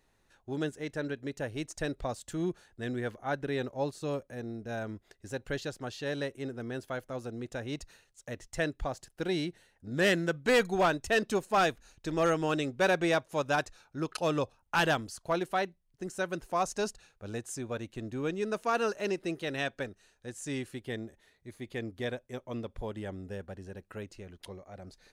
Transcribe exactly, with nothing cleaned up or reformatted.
Women's eight hundred meter hits ten past two. Then we have Adrian also, and um, he said Precious Mashele in the men's five thousand meter heat at ten past three. And then the big one, ten to five tomorrow morning. Better be up for that. Luxolo Adams qualified, I think seventh fastest, but let's see what he can do. And in the final, anything can happen. Let's see if he can if he can get on the podium there. But he's at a great year, Luxolo Adams.